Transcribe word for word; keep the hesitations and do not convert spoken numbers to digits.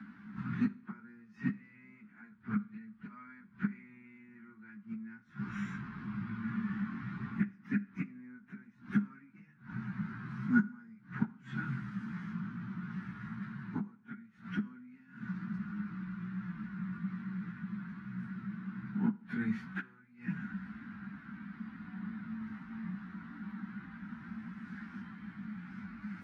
Parece al proyecto de Pero Gallinazos. Este tiene otra historia, una mariposa, otra historia, otra historia.